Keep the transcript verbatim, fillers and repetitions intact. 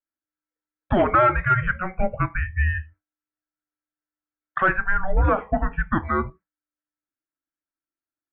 ก่อนหน้านี้ก็เห็นทำตัวปกติดีใครจะไปรู้ล่ะว่าเขาคิดแบบนั้น